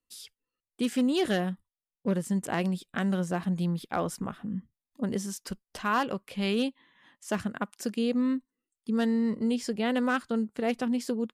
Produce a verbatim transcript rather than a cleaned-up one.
ich definiere, oder sind es eigentlich andere Sachen, die mich ausmachen? Und ist es total okay, Sachen abzugeben, die man nicht so gerne macht und vielleicht auch nicht so gut